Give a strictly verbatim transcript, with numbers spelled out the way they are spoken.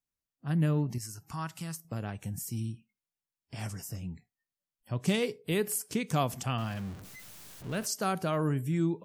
I know this is a podcast, but I can see everything. Okay, it's kickoff time. Let's start our review